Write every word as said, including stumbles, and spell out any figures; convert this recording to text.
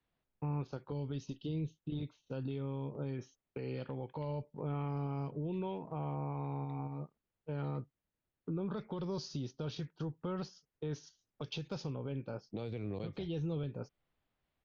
Mm, sacó Basic Instinct, salió este Robocop ah, uno, ah, ah, no recuerdo si Starship Troopers es ochentas o noventas. No, es de los Creo que noventa. ya es noventas.